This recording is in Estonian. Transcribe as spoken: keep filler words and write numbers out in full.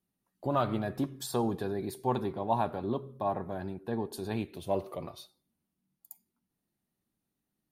Kunagine tippsõudja tegi spordiga vahepeal lõpparve ning tegutses ehitusvaldkonnas.